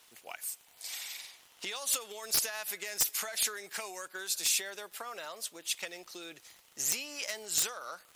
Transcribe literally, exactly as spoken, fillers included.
his wife. He also warned staff against pressuring coworkers to share their pronouns, which can include Z and Zer,